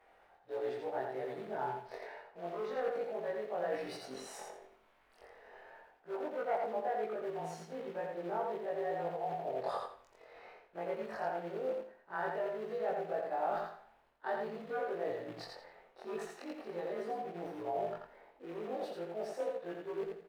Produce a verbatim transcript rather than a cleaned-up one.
de région intérim, ont déjà été condamnés par la justice. Le groupe départemental éco-démensité du Val-de-Marne est allé à leur rencontre. Magali Tramé a interviewé Aboubacar, un des leaders de la lutte, qui explique les raisons du mouvement et énonce le concept de